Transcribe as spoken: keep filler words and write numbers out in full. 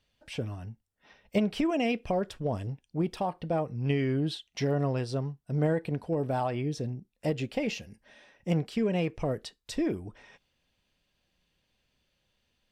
On. In Q and A Part one, we talked about news, journalism, American core values, and education. In Q and A Part two,